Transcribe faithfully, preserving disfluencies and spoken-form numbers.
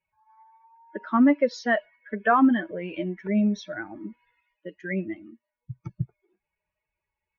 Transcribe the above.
The comic is set predominantly in Dream's realm, the Dreaming.